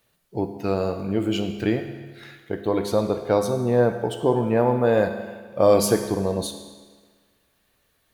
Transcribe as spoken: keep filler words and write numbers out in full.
от uh, New Vision три, както Александър каза, ние по-скоро нямаме uh, сектор на нас...